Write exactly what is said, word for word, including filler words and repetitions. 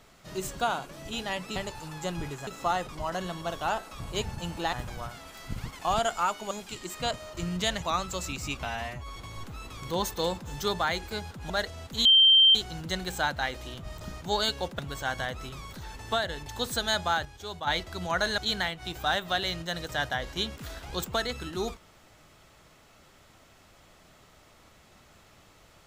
इसका ई ninety engine भी design five model number का एक इंक्लाइन हुआ और आपको बताऊँ कि इसका इंजन पाँच सौ सीसी का है। दोस्तों जो बाइक नंबर ई इंजन के साथ आई थी वो एक ओपन के साथ आई थी, पर कुछ समय बाद जो बाइक मॉडल ई नाइन्टी फाइव वाले इंजन के साथ आई थी उस पर एक लूप